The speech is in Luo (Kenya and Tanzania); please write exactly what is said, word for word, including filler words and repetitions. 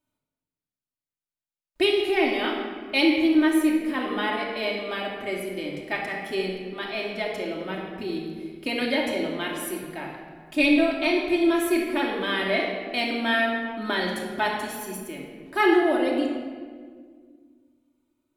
Piny Kenya en piny ma sirkal mare en mar president kata ker ma en jatelo mar piny kendo jatelo mar sirkal. Kendo en piny ma sirkal mare en mar multi-party system. Kaluwore gi